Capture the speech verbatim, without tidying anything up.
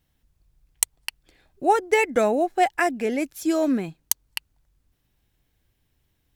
Wode ɖɔ woƒe agelétiwo me.